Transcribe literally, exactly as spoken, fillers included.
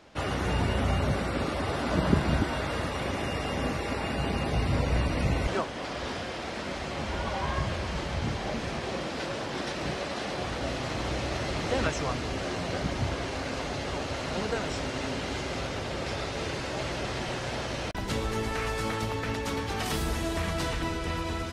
Deme şu an. Onu deme şimdi.